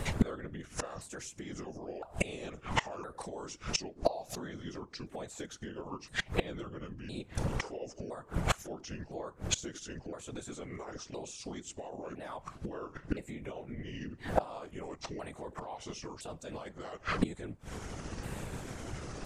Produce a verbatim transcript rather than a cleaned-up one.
They're going to be faster speeds overall and harder cores. So all three of these are two point six gigahertz, and they're going to be twelve core, fourteen core, sixteen core. So this is a nice little sweet spot right now, where if you don't need, uh, you know, a twenty core processor or something like that, you can